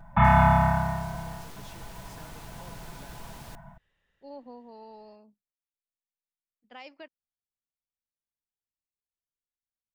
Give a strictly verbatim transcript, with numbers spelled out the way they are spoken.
ओ हो हो! ड्राइव कर